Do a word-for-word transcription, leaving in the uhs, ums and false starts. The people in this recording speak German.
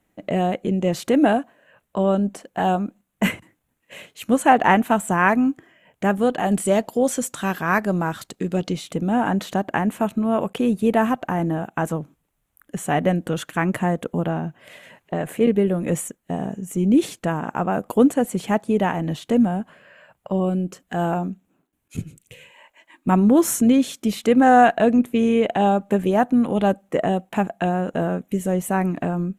äh, in der Stimme. Und ähm, ich muss halt einfach sagen, da wird ein sehr großes Trara gemacht über die Stimme, anstatt einfach nur, okay, jeder hat eine. Also es sei denn, durch Krankheit oder äh, Fehlbildung ist äh, sie nicht da. Aber grundsätzlich hat jeder eine Stimme. Und ähm, man muss nicht die Stimme irgendwie äh, bewerten oder, äh, per- äh, äh, wie soll ich sagen, ähm,